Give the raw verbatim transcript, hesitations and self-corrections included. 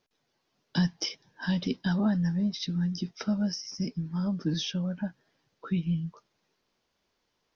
Ati “Hari abana benshi bagipfa bazize impamvu zishobora kwirindwa